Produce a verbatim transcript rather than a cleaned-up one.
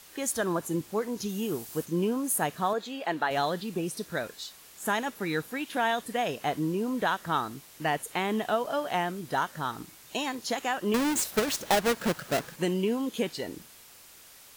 Focused on what's important to you with Noom's psychology and biology-based approach. Sign up for your free trial today at Noom dot com. That's N O O M dot com. And check out Noom's first ever cookbook, The Noom Kitchen.